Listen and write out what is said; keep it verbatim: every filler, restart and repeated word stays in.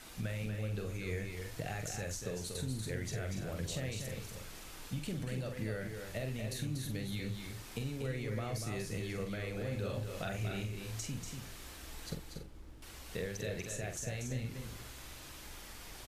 main window here to access those tools every time you want to change them. You can bring up your editing tools menu anywhere your mouse is in your main window by hitting T. So, so there's that exact same menu.